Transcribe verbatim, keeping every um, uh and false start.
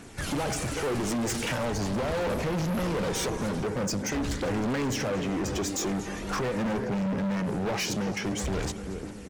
He likes to throw diseased cows as well occasionally, you know, supplement defensive troops, but his main strategy is just to create an opening and then rush as many troops through it.